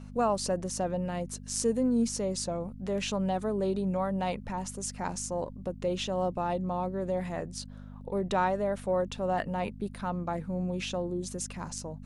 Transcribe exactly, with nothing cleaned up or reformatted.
Well, said the seven knights, sithen ye say so, there shall never lady nor knight pass this castle, but they shall abide maugre their heads, or die therefore till that knight be come by whom we shall lose this castle.